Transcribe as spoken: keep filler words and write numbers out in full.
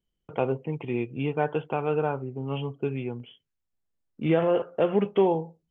estava sem querer e a gata estava grávida, nós não sabíamos. E ela abortou.